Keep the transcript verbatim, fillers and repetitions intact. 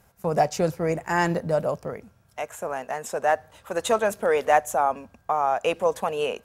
for that Children's Parade and the Adult Parade. Excellent. And so that, for the Children's Parade, that's um, uh, April twenty-eighth.